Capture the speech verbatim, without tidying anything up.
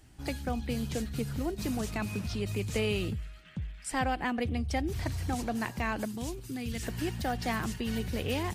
កិច្ចព្រមព្រៀងជនភៀសខ្លួនជាមួយកម្ពុជាទៀតទេសហរដ្ឋអាមេរិកនិងចិនស្ថិតក្នុងដំណាក់កាលដំបូងនៃលទ្ធភាពចរចាអំពីនុយក្លេអ៊ែរ